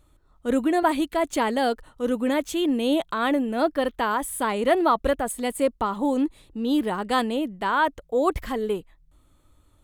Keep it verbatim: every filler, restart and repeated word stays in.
रुग्णवाहिका चालक रुग्णाची ने आण न करता सायरन वापरत असल्याचे पाहून मी रागाने दात ओठ खाल्ले.